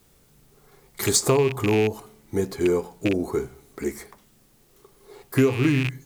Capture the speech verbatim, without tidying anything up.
Kristalklar met haar ogenblik. Curlu